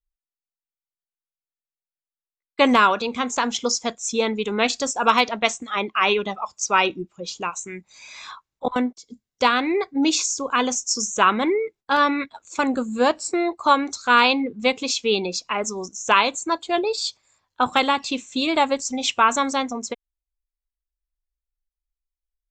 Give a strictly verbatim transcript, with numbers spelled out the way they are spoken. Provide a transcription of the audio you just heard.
Genau, den kannst du am Schluss verzieren, wie du möchtest, aber halt am besten ein Ei oder auch zwei übrig lassen. Und dann mischst du alles zusammen. Ähm, von Gewürzen kommt rein wirklich wenig. Also Salz natürlich, auch relativ viel. Da willst du nicht sparsam sein, sonst